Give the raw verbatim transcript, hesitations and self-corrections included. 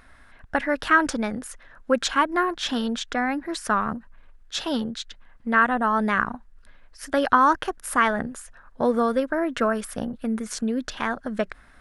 But her countenance, which had not changed during her song, changed not at all now. So they all kept silence, although they were rejoicing in this new tale of victory.